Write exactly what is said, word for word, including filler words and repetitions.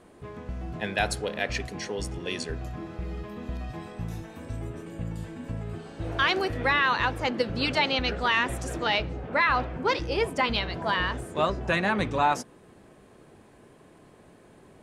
and that's what actually controls the laser. I'm with Rao outside the View Dynamic Glass display. Rao, what is dynamic glass? Well, dynamic glass